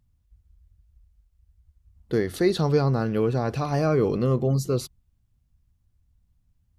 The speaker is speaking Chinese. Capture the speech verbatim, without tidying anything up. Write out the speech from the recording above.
对，非常非常难留下来，他还要有那个公司的